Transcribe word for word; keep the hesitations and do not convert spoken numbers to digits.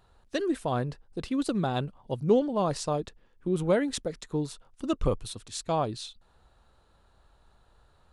Then we find that he was a man of normal eyesight who was wearing spectacles for the purpose of disguise.